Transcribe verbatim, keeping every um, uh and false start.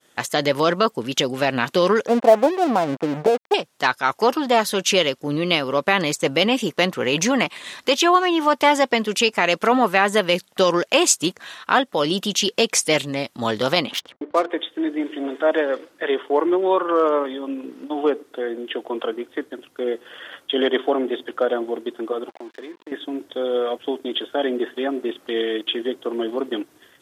A stat de vorbă cu viceguvernatorul, întrebându-l mai întâi de ce, dacă acordul de asociere cu Uniunea Europeană este benefic pentru regiune, de ce oamenii votează pentru cei care promovează vectorul estic al politicii externe moldovenești. În partea ce ține de implementarea reformelor, eu nu văd nicio contradicție, pentru că cele reforme despre care am vorbit în cadrul conferinței sunt absolut necesare, indiferent despre ce vector noi vorbim.